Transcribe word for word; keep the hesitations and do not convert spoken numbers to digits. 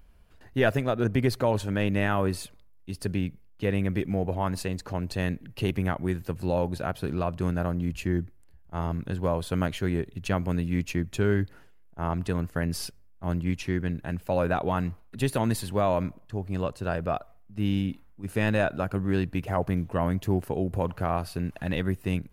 Yeah, I think like the biggest goals for me now is is to be getting a bit more behind the scenes content, keeping up with the vlogs. I absolutely love doing that on YouTube um, as well. So make sure you, you jump on the YouTube too, um, Dylan Friends on YouTube, and, and follow that one. Just on this as well, I'm talking a lot today, but the we found out like a really big helping growing tool for all podcasts and, and everything